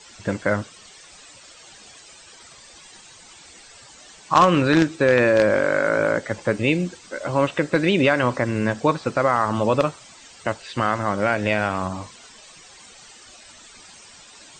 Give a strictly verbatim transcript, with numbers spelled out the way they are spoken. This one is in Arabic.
تنفعهم. اه نزلت، آه، كان تدريب. هو مش كان تدريب يعني، هو كان كورس تبع مبادرة، مش عارف تسمع عنها ولا لا، اللي هي